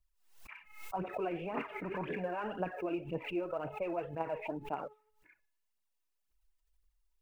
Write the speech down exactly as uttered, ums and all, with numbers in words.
Els col·legiats proporcionaran l'actualització de les seues dades censals.